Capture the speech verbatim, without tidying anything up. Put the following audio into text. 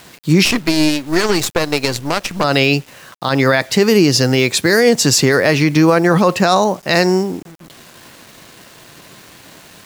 you should be really spending as much money on your activities and the experiences here as you do on your hotel and